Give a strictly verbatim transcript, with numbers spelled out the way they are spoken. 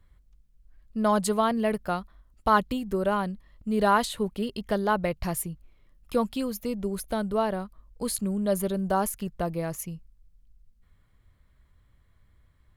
ਨੌਜਵਾਨ ਲੜਕਾ ਪਾਰਟੀ ਦੌਰਾਨ ਨਿਰਾਸ਼ ਹੋ ਕੇ ਇਕੱਲਾ ਬੈਠਾ ਸੀ ਕਿਉਂਕਿ ਉਸ ਦੇ ਦੋਸਤਾਂ ਦੁਆਰਾ ਉਸ ਨੂੰ ਨਜ਼ਰਅੰਦਾਜ਼ ਕੀਤਾ ਗਿਆ ਸੀ।